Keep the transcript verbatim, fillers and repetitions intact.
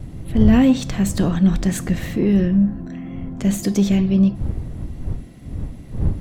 Vielleicht hast du auch noch das Gefühl, dass du dich ein wenig